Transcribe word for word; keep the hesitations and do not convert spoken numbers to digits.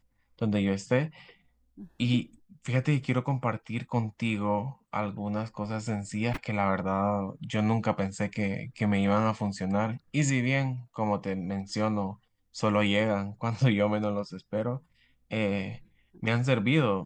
donde yo esté. Y fíjate que quiero compartir contigo algunas cosas sencillas que la verdad yo nunca pensé que, que me iban a funcionar. Y si bien, como te menciono, solo llegan cuando yo menos los espero, eh, me han servido.